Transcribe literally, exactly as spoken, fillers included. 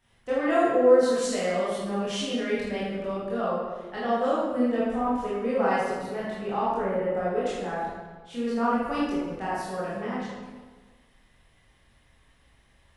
There were no oars or sails, no machinery to make the boat go, and although Glinda promptly realized it was meant to be operated by witchcraft, she was not acquainted with that sort of magic.